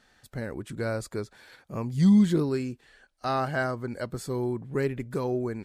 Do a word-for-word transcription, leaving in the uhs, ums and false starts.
transparent with you guys, because um, usually I have an episode ready to go and